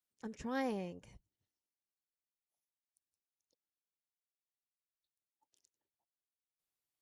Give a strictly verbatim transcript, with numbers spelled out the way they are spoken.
I'm trying.